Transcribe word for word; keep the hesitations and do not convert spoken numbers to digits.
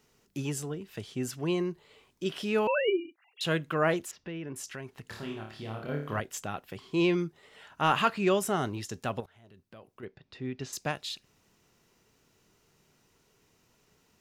easily for his win. Ikio showed great speed and strength to clean up Hiago. Great start for him. Uh, Hakuyozan used a double-handed belt grip to dispatch